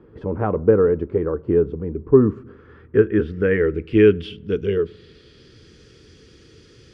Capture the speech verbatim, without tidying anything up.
on how to better educate our kids. I mean, the proof is there. The kids that they're